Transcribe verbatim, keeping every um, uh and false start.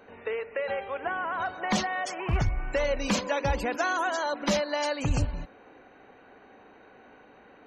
ते तेरे गुलाब ने ले ली, तेरी जगह शराब ने ले ली।